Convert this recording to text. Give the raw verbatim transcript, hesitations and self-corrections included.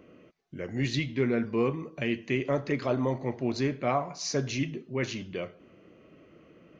La musique de l'album a été intégralement composée par Sajid Wajid.